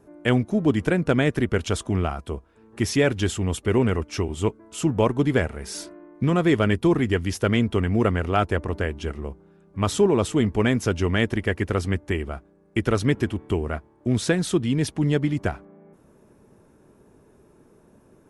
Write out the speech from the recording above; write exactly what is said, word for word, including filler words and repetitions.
È un cubo di trenta metri per ciascun lato, che si erge su uno sperone roccioso, sul borgo di Verres. Non aveva né torri di avvistamento né mura merlate a proteggerlo, ma solo la sua imponenza geometrica che trasmetteva, e trasmette tuttora, un senso di inespugnabilità.